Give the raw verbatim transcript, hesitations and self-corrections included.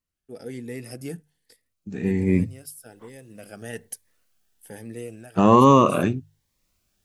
حلوة قوي اللي هي الهاديه. ده ايه؟ وكمان يا اسطى اللي هي النغمات، فاهم؟ اللي هي النغمه اه، اي. الخفيفه.